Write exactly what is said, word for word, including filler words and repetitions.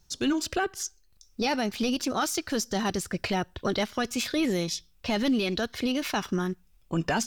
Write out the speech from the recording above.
Ausbildungsplatz? Ja, beim Pflegeteam Ostseeküste hat es geklappt und er freut sich riesig. Kevin lernt dort Pflegefachmann. Und das